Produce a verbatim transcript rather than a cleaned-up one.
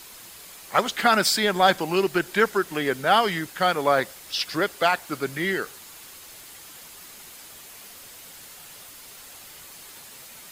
I was kind of seeing life a little bit differently, and now you've kind of like stripped back to the near.